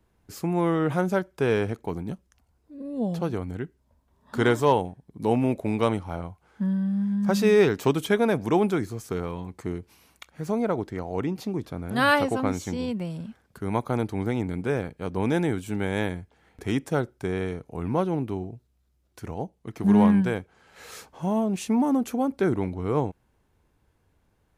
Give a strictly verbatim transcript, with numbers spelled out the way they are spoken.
스물한 살 때 했거든요. 우와. 첫 연애를. 그래서 너무 공감이 가요. 음. 사실 저도 최근에 물어본 적이 있었어요. 그 혜성이라고 되게 어린 친구 있잖아요. 아, 작곡하는 혜성 씨, 친구. 네. 그 음악하는 동생이 있는데 야 너네는 요즘에 데이트할 때 얼마 정도 들어? 이렇게 물어봤는데 음. 한 십만 원 초반대 이런 거예요.